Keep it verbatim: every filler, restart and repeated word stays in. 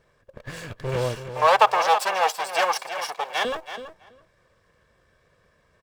Но это ты уже оцениваешь, что с девушкой пишут отдельно?